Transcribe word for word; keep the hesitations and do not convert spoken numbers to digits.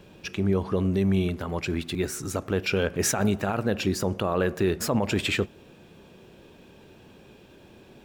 ochronnymi. Tam oczywiście jest zaplecze sanitarne, czyli są toalety, są oczywiście środki